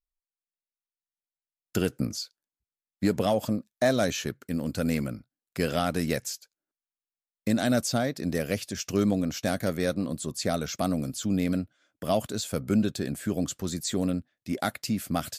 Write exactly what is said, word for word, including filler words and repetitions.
Drittens. Wir brauchen Allyship in Unternehmen, gerade jetzt. In einer Zeit, in der rechte Strömungen stärker werden und soziale Spannungen zunehmen, braucht es Verbündete in Führungspositionen, die aktiv Macht